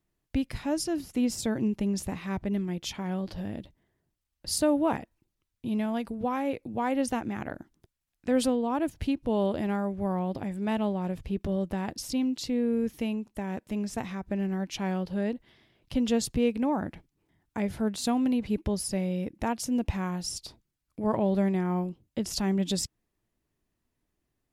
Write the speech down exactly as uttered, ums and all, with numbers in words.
because of these certain things that happened in my childhood, so what? You know, like, why, why does that matter? There's a lot of people in our world, I've met a lot of people that seem to think that things that happen in our childhood can just be ignored. I've heard so many people say, that's in the past, we're older now, it's time to just